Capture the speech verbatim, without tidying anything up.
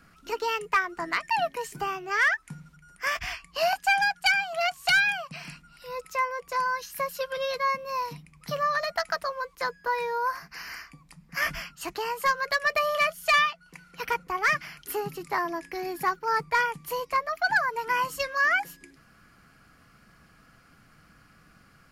クゲンタンと仲良くしてるの？あ、ゆうちゃろちゃんいらっしゃい。ゆうちゃろちゃん久しぶりだね。嫌われたかと思っちゃったよ。あ、初見さんまたまたいらっしゃい。よかったら通知登録、サポーター、ツイッターのフォローお願いします。